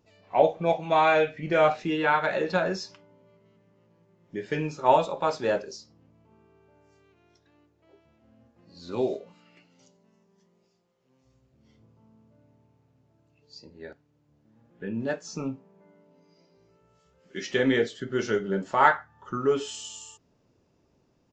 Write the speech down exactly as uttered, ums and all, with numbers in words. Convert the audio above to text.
auch nochmal wieder vier Jahre älter ist. Wir finden es raus, ob er es wert ist. So. Ein bisschen hier benetzen. Ich stelle mir jetzt typische Glenfarclas